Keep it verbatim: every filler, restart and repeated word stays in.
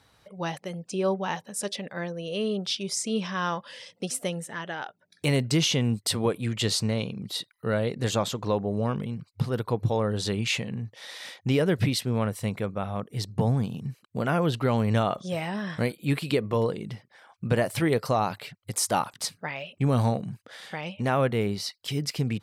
with and deal with at such an early age, you see how these things add up. In addition to what you just named, right, there's also global warming, political polarization. The other piece we want to think about is bullying. When I was growing up, yeah, right, you could get bullied, but at three o'clock, it stopped. Right. You went home. Right. Nowadays, kids can be